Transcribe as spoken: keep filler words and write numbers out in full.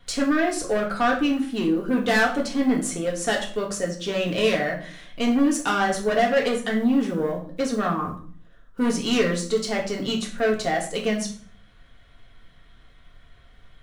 Timorous or carping few who doubt the tendency of such books as Jane Eyre, in whose eyes whatever is unusual is wrong, whose ears detect in each protest against